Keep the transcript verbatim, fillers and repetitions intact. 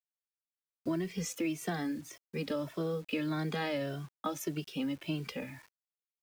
One of his three sons, Ridolfo Ghirlandaio, also became a painter.